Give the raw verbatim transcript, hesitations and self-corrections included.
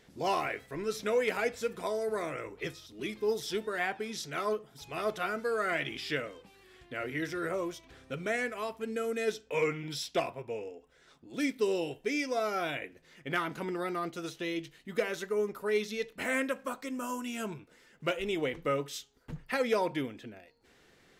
Live from the snowy heights of Colorado, it's Lethal Super Happy Smile Time Variety Show. Now here's your host, the man often known as Unstoppable, Lethal Feline. And now I'm coming to run onto the stage. You guys are going crazy. It's Panda-fucking-monium. But anyway, folks, how y'all doing tonight?